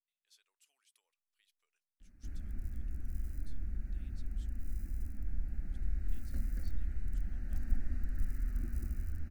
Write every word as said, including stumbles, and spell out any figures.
Jeg sætter utrolig stort pris på det. Tusind tak, fordi du har lyttet til dagens episode. Hvis du har mere tid, så lægger du